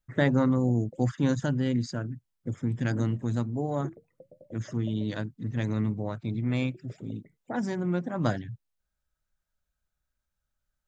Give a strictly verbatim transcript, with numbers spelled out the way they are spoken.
pegando confiança dele, sabe? Eu fui entregando coisa boa, eu fui a- entregando um bom atendimento, fui fazendo o meu trabalho.